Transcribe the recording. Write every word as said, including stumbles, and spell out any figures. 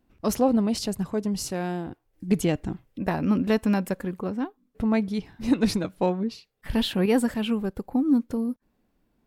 Условно, мы сейчас находимся где-то. Да, ну для этого надо закрыть глаза. Помоги, мне нужна помощь. Хорошо, я захожу в эту комнату.